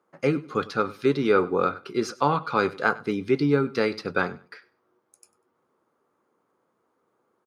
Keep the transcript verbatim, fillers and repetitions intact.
Output of video work is archived at the Video Data Bank.